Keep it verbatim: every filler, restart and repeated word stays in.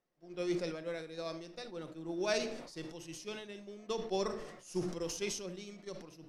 punto de vista del valor agregado ambiental, bueno, que Uruguay se posicione en el mundo por sus procesos limpios, por sus